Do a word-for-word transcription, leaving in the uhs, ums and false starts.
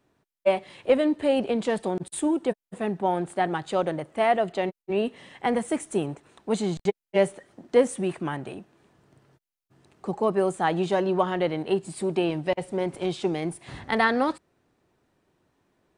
even paid interest on two different bonds that matured on the third of January and the sixteenth, which is just this week, Monday. Cocoa bills are usually one hundred eighty-two day investment instruments and are not